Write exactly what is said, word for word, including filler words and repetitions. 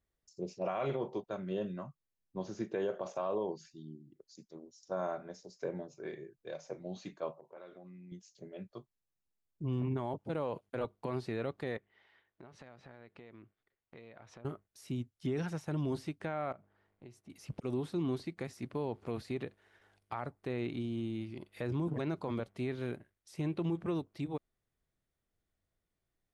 estresar algo, tú también, ¿no? No sé si te haya pasado o si, o si te gustan esos temas de, de hacer música o tocar algún instrumento. No, pero, pero considero que, no sé, o sea, de que mm, eh, hacer, ¿no? Si llegas a hacer música, este, si produces música, es tipo producir arte y es muy bueno convertir, siento muy productivo